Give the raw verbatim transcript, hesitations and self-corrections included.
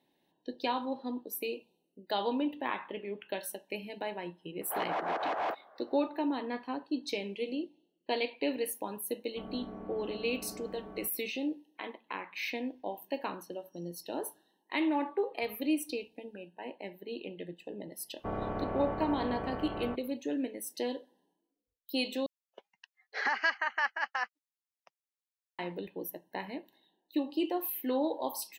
तो क्या वो हम उसे गवर्नमेंट पे एट्रीब्यूट कर सकते हैं बाय वाइकेरियस लायबिलिटी? तो कोर्ट का मानना था कि generally collective responsibility correlates to the decision and action of the council of ministers and not to every statement made by every individual minister. तो कोर्ट का मानना था कि इंडिविजुअल मिनिस्टर के जो लायबल हो सकता है, क्योंकि द फ्लो ऑफ